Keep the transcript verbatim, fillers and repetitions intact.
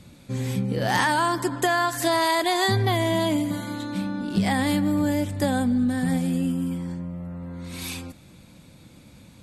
Elke dag herinner jy behoort aan my.